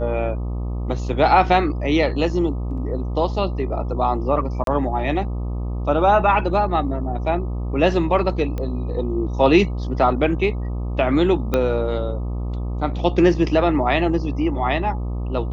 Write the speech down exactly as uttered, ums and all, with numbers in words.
آه، بس بقى فاهم، هي لازم الطاسه تبقى تبقى عند درجه حراره معينه. فانا بقى بعد بقى ما ما ما فاهم، ولازم برضك ال- ال- الخليط بتاع البان كيك تعمله ب فاهم، تحط نسبه لبن معينه ونسبه دقيق معينه. لو